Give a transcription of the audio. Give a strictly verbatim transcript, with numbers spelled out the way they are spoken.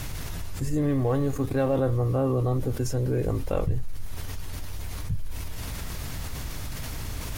Ese mismo año fue creada la Hermandad de Donantes de Sangre de Cantabria.